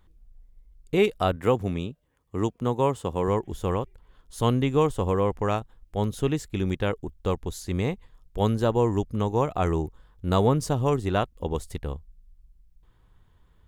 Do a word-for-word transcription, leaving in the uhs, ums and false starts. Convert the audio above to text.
এই আৰ্দ্ৰভূমি ৰূপনগৰ চহৰৰ ওচৰত চণ্ডীগড় চহৰৰ পৰা পঞ্চল্লিশ কিলোমিটাৰ উত্তৰ-পশ্চিমে পঞ্জাৱৰ ৰূপনগৰ আৰু নৱনশ্বাহৰ জিলাত অৱস্থিত।